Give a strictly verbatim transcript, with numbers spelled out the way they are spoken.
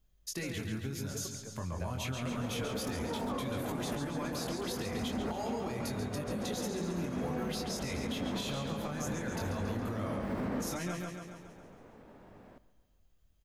Stage of your business, from the launch your online shop stage to the first real-life store stage, all the way to the did just hit a million orders stage. Shopify's there to help you grow. Sign up.